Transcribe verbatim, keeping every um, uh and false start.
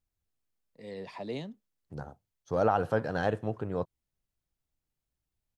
آه، حاليا. نعم. سؤال على فجأة، أنا عارف ممكن يوتر.